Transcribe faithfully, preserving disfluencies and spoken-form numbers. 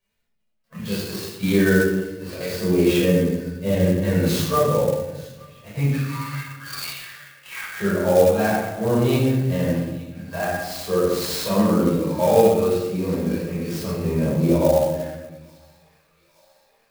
just this fear, this isolation, and, and the struggle. I think captured all of that for me, and that sort of summary of all of those feelings, I think, is something that we all